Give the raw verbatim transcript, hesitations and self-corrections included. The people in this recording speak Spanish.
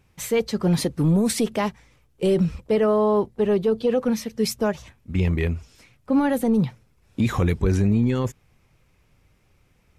Secho conoce tu música, eh, pero, pero yo quiero conocer tu historia. Bien, bien. ¿Cómo eras de niño? Híjole, pues de niño